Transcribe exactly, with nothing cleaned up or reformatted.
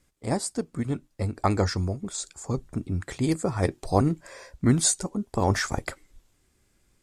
Erste Bühnenengagements folgten in Kleve, Heilbronn, Münster und Braunschweig.